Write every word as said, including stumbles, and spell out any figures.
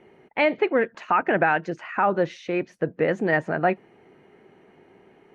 And I think we're talking about just how this shapes the business, and I'd like